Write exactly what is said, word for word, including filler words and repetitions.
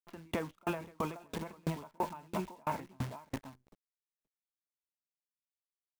Euskal Herriko leku ezberdinetako adin zaharretan.